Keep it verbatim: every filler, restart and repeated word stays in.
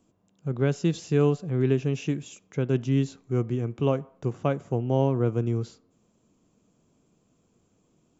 aggressive sales and relationship strategies will be employed to fight for more revenues